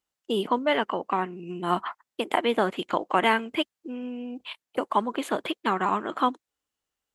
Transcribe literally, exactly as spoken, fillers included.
Thì không biết là cậu còn, ờ hiện tại bây giờ thì cậu có đang thích, ưm, kiểu, có một cái sở thích nào đó nữa không?